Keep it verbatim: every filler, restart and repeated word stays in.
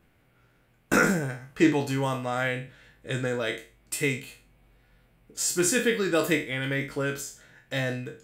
people do online, and they like take specifically they'll take anime clips and